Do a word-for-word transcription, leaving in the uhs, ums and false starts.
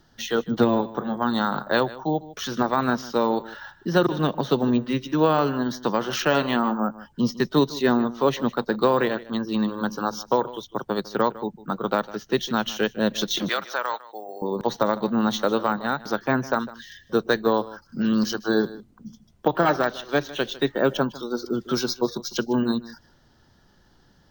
się do promowania Ełku przyznawane są zarówno osobom indywidualnym, stowarzyszeniom, instytucjom w ośmiu kategoriach, między innymi mecenas sportu, sportowiec roku, nagroda artystyczna czy przedsiębiorca roku, postawa godna naśladowania. Zachęcam do tego, żeby pokazać, wesprzeć tych Elczan, którzy w sposób szczególny